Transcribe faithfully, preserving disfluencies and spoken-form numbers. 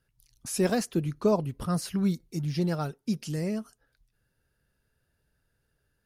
Ces restes du corps du prince Louis et du général Hitler